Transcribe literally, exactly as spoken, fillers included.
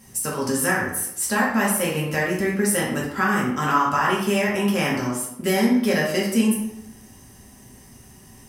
Simple Desserts. Start by saving thirty-three percent with Prime on all body care and candles. Then get a fifteen